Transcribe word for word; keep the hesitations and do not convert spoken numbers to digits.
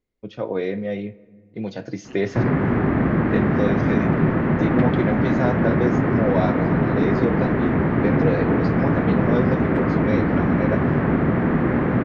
mucha bohemia y, y mucha tristeza. Entonces, sí, como que uno empieza tal vez como a razonar eso también dentro de uno, es como también uno es lo que consume de alguna manera.